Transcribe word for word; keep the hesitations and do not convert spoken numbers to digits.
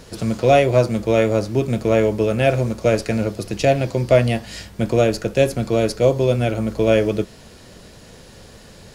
Миколаївгаз, Миколаївгазбуд, Миколаївобленерго, Миколаївська енергопостачальна компанія, Миколаївська ТЕЦ, Миколаївська обленерго, Миколаївводо.